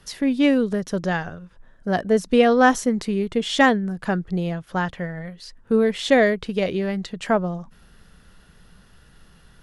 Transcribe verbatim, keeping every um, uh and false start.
It's for you, little dove. Let this be a lesson to you to shun the company of flatterers, who are sure to get you into trouble.